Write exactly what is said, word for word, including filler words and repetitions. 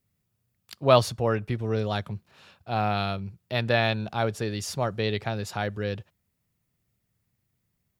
well supported. People really like them. Um, and then I would say the smart beta, kind of this hybrid.